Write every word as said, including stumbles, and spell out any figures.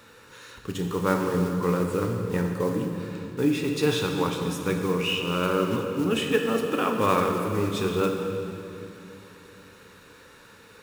Podziękowałem mojemu koledze Jankowi. No i się cieszę właśnie z tego, że no, no świetna sprawa. Rozumiecie, że